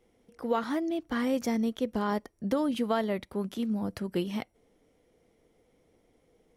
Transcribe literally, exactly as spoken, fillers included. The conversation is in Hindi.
एक वाहन में पाए जाने के बाद दो युवा लड़कों की मौत हो गई है।